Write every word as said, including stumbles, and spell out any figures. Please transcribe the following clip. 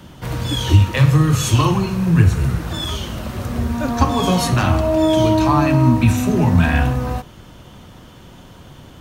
The ever-flowing rivers. Come with us now to a time before man.